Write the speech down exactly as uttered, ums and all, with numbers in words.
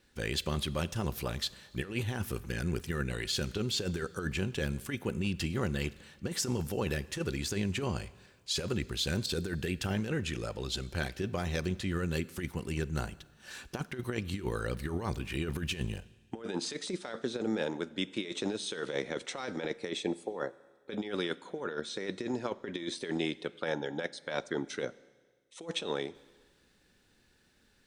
Sponsored by Teleflex. Nearly half of men with urinary symptoms said their urgent and frequent need to urinate makes them avoid activities they enjoy. seventy percent said their daytime energy level is impacted by having to urinate frequently at night. Doctor Greg Ewer of Urology of Virginia. More than sixty-five percent of men with B P H in this survey have tried medication for it, but nearly a quarter say it didn't help reduce their need to plan their next bathroom trip. Fortunately,